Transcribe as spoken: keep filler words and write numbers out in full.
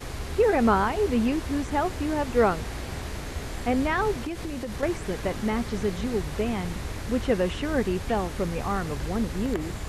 Here am I, the youth whose health you have drunk. And now give me the bracelet that matches a jeweled band, which of a surety fell from the arm of one of you.